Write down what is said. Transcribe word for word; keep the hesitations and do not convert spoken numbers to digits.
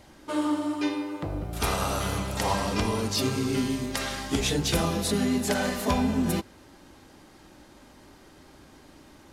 繁花落尽，一身憔悴在风里。